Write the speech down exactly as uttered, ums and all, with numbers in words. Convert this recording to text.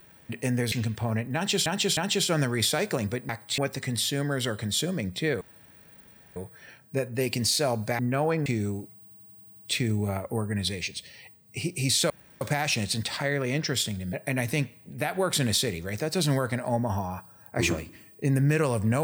And there's a component, not just not just not just on the recycling, but what the consumers are consuming too, that they can sell back, knowing to to uh, organizations. He, he's so passionate; it's entirely interesting to me, and I think that works in a city, right? That doesn't work in Omaha, actually, in the middle of nowhere.